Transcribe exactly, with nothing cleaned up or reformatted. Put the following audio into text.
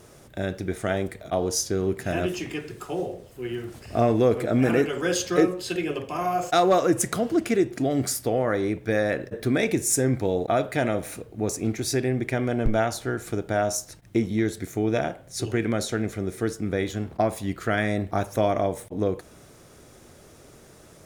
And to be frank, I was still kind How of... How did you get the call? Were you oh, look, I mean, at it, a restaurant, it, sitting in the bath? Uh, well, it's a complicated, long story, but to make it simple, I kind of was interested in becoming an ambassador for the past eight years before that. So pretty much starting from the first invasion of Ukraine, I thought of, look,